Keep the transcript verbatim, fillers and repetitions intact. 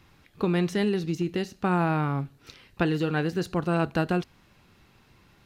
Comencen les visites per, per les jornades d'esport adaptat als